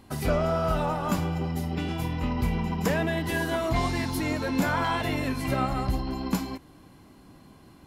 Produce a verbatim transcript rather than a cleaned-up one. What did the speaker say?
So, let me just hold you till the night is done.